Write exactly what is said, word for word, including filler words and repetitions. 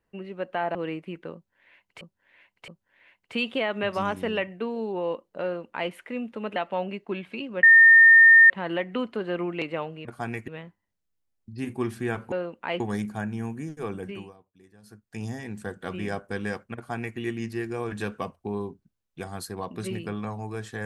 मुझे बता रहा हो रही थी तो। ठीक ठीक ठीक है, अब मैं वहां से जी। लड्डू, अ, आइसक्रीम तो मत ला पाऊंगी, कुल्फी, बट हाँ लड्डू तो जरूर ले जाऊंगी खाने के, मैं। जी कुल्फी आपको अ, आइस वहीं खानी होगी और जी लड्डू आप ले जा सकती हैं। इनफैक्ट अभी जी आप पहले अपना खाने के लिए लीजिएगा, और जब आपको यहाँ से वापस जी निकलना होगा शहर